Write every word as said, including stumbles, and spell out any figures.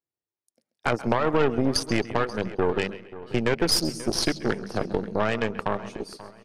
As Marlowe leaves the apartment building, he notices the superintendent lying unconscious.